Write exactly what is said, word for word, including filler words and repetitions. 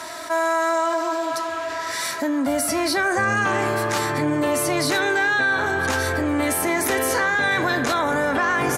And this is your life, and this is your love, and this is the time we're gonna rise.